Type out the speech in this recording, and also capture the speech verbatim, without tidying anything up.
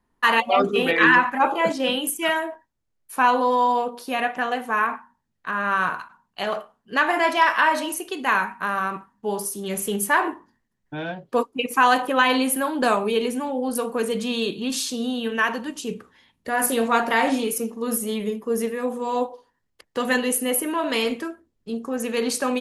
Cara, a Quase agen- a bem. própria agência falou que era para levar a. ela- na verdade, é a, a agência que dá a bolsinha, assim, sabe? É. Porque fala que lá eles não dão e eles não usam coisa de lixinho, nada do tipo. Então, assim, eu vou atrás disso, inclusive. Inclusive, eu vou. Tô vendo isso nesse momento. Inclusive, eles estão